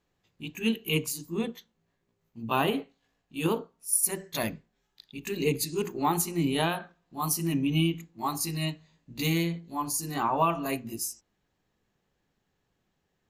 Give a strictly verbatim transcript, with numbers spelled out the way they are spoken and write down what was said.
it will execute by your set time. It will execute once in a year, once in a minute, once in a day, once in an hour, like this.